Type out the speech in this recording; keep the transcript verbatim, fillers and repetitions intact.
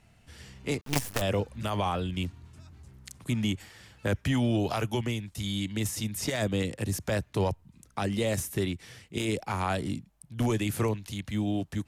e mistero Navalny. Quindi eh, più argomenti messi insieme rispetto a, agli esteri e ai due dei fronti più, più